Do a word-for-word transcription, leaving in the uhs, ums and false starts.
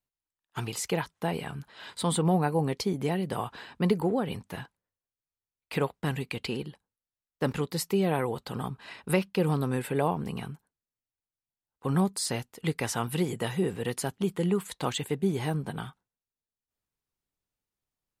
Han vill skratta igen, som så många gånger tidigare idag, men det går inte. Kroppen rycker till. Den protesterar åt honom, väcker honom ur förlamningen. På något sätt lyckas han vrida huvudet så att lite luft tar sig förbi händerna.